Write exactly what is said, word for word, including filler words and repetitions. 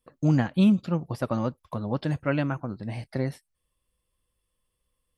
una intro, o sea, cuando, vos- cuando vos tenés problemas, cuando tenés estrés,